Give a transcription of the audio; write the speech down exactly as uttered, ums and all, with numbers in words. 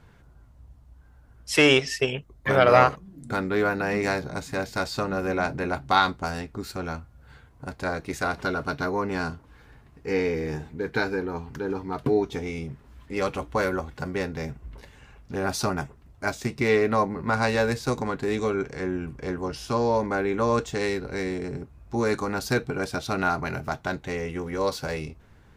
Sí, sí, es verdad. Cuando, cuando iban ahí a- hacia esa zona de, la, de las Pampas, incluso la, hasta quizás hasta la Patagonia, eh, detrás de los, de los mapuches y, y otros pueblos también de, de la zona. Así que no, más allá de eso, como te digo, el, el, el Bolsón, Bariloche, eh, pude conocer, pero esa zona, bueno, es bastante lluviosa y,